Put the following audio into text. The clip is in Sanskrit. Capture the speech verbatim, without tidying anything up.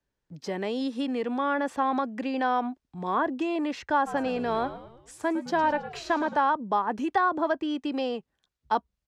जनैः निर्माणसामग्रीणां मार्गे निष्कासनेन सञ्चारक्षमता बाधिता भवतीति मे अप्रियम्।